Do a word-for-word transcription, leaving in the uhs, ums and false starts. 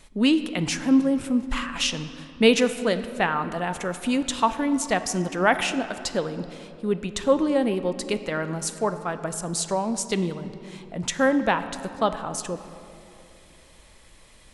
Weak and trembling from passion, Major Flint found that after a few tottering steps in the direction of Tilling, he would be totally unable to get there unless fortified by some strong stimulant, and turned back to the clubhouse to